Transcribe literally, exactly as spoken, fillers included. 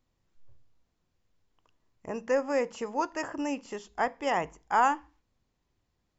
нтв чего ты хнычешь опять а